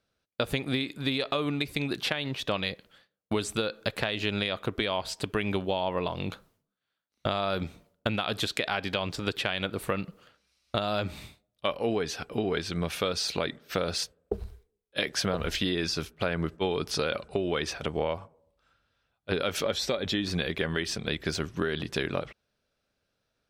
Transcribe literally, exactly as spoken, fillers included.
I think the, the only thing that changed on it was that occasionally I could be asked to bring a war along. Um, and that would just get added onto the chain at the front. Um, I always, always in my first, like, first X amount of years of playing with boards, I always had a war. I, I've I've started using it again recently because I really do like